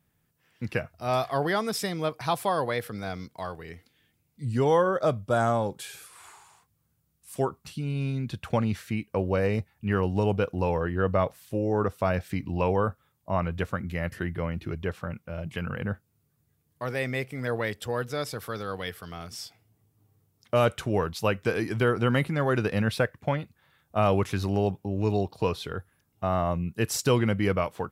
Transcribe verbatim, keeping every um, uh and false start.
Okay. Uh, are we on the same level? How far away from them are we? You're about fourteen to twenty feet away, and you're a little bit lower. You're about four to five feet lower on a different gantry going to a different uh, generator. Are they making their way towards us or further away from us? Uh, towards, like the, they're they're making their way to the intersect point, uh, which is a little a little closer. Um, it's still going to be about four,